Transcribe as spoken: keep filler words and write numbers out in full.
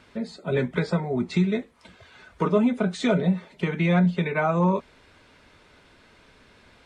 a la empresa Mowi Chile por dos infracciones que habrían generado